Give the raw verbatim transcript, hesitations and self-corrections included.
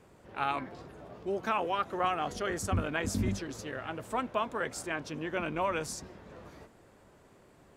Um, we'll kind of walk around and I'll show you some of the nice features here. On the front bumper extension, you're going to notice